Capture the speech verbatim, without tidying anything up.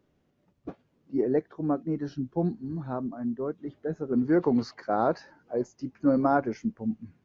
Die elektromagnetischen Pumpen haben einen deutlich besseren Wirkungsgrad als die pneumatischen Pumpen.